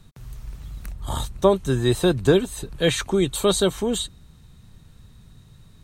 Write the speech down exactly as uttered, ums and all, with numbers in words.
Xeṭṭant di taddart acku yeṭṭef-as afus.